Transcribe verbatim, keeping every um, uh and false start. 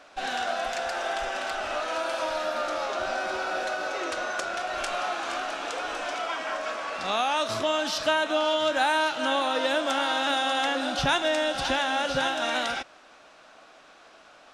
خوش قد و رعنای من کمت کردم